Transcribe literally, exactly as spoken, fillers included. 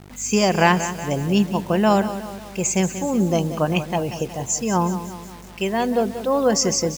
sierras del mismo color que se funden con esta vegetación, quedando todo ese sector